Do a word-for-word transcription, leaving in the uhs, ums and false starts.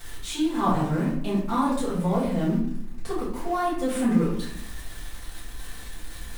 She, however, in order to avoid him, took a quite different route.